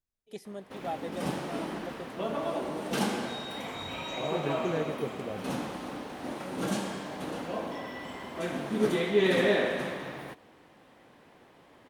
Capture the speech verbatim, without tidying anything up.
किस्मत की बात है जब मतलब कुछ होना होगा तो वो तो होगा ही। हाँ बिल्कुल है किस्मत की बात। 이거 얘기해।